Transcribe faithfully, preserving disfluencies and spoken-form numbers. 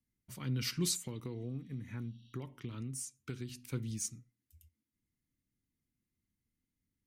auf eine Schlussfolgerung in Herrn Bloklands Bericht verwiesen.